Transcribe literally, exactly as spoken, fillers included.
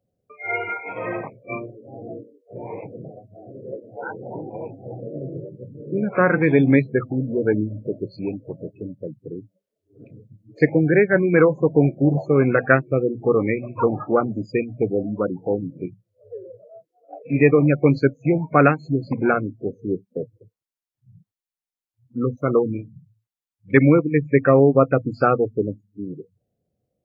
Una tarde del mes de julio de mil setecientos ochenta y tres, se congrega numeroso concurso en la casa del coronel don Juan Vicente Bolívar y Ponte, y de doña Concepción Palacios y Blanco, su esposa. Los salones, de muebles de caoba tapizados en oscuro,